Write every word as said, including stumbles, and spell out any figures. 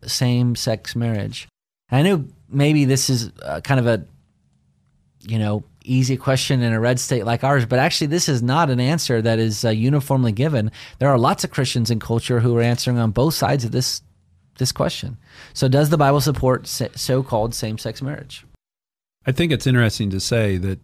same-sex marriage? I know maybe this is uh, kind of a, you know, easy question in a red state like ours, but actually this is not an answer that is uh, uniformly given. There are lots of Christians in culture who are answering on both sides of this this question. So does the Bible support so-called same-sex marriage? I think it's interesting to say that